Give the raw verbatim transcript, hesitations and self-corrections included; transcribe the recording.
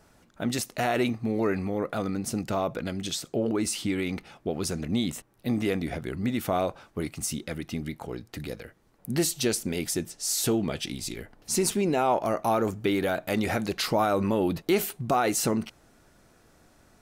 I'm just adding more and more elements on top, and I'm just always hearing what was underneath. In the end, you have your MIDI file where you can see everything recorded together. This just makes it so much easier. Since we now are out of beta and you have the trial mode, if by some